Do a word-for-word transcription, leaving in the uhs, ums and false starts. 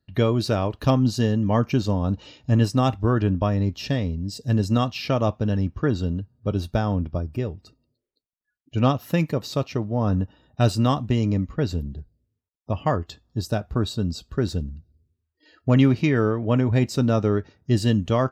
goes out, comes in, marches on, and is not burdened by any chains, and is not shut up in any prison, but is bound by guilt. Do not think of such a one as not being imprisoned. The heart is that person's prison. When you hear one who hates another is in dark